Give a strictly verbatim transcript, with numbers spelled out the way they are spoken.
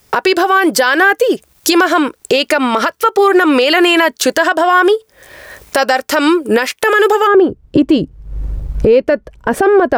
अपि भवान् जानाति किमहम् एकं महत्त्वपूर्णं मेलनेन च्युतः भवामि, तदर्थं नष्टमनुभवामि इति। एतत् असम्मतम्।